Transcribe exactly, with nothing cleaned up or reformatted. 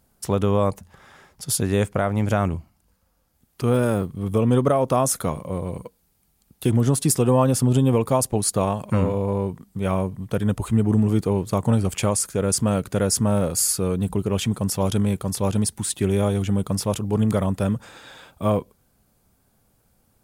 sledovat, co se děje v právním řádu? To je velmi dobrá otázka. Těch možností sledování je samozřejmě velká spousta. Hmm. Já tady nepochybně budu mluvit o zákonech zavčas, které jsme, které jsme s několika dalšími kancelářemi, kancelářemi spustili a jehož je můj kancelář odborným garantem.